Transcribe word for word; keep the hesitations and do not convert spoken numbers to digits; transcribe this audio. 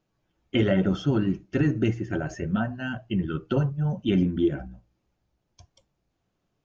El aerosol tres veces a la semana en el otoño y el invierno.